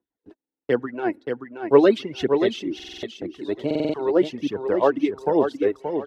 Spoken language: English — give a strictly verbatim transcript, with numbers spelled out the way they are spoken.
Every night, every night. Relationship, relationship. They can't. Relationship. They're hard to get close. They,